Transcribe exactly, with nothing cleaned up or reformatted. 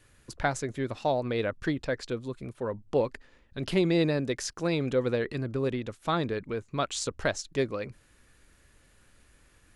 was passing through the hall made a pretext of looking for a book, and came in and exclaimed over their inability to find it with much suppressed giggling.